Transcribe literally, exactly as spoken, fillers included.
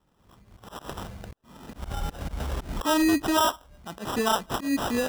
こんにちは。私は九州